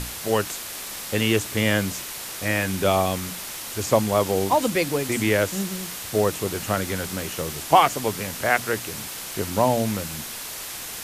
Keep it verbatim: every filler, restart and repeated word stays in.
Sports and E S P N's and um, to some level all the big wigs. C B S mm-hmm. Sports, where they're trying to get as many shows as possible. Dan Patrick and Jim Rome and